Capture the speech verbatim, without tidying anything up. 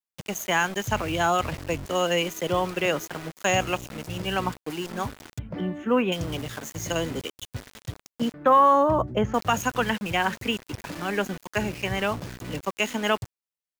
que se han desarrollado respecto de ser hombre o ser mujer, lo femenino y lo masculino, influyen en el ejercicio del derecho. Y todo eso pasa con las miradas críticas, ¿no? Los enfoques de género, el enfoque de género